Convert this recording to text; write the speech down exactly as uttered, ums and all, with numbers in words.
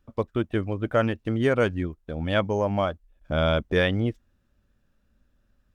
по сути, в музыкальной семье родился. У меня была мать, э, пианист.